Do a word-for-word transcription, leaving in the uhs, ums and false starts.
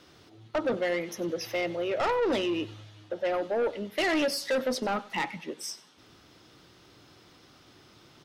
Other variants in this family are only available in various Surface Mount packages.